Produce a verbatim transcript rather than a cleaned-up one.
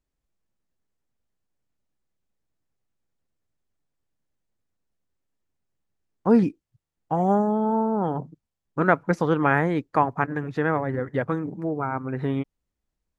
เอ้ยอ๋อมันแบบไปส่งจดหมายอีกกล่องพันหนึ่งใช่ไหมแบบว่าอย่าอย่าเพิ่งมู่วามอะไรใช่ไหม